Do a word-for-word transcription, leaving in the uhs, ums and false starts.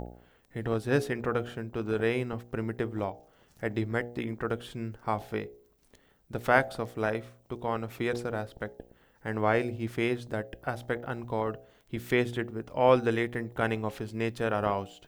It was his introduction to the reign of primitive law, and he met the introduction halfway. The facts of life took on a fiercer aspect, and while he faced that aspect uncowed, he faced it with all the latent cunning of his nature aroused.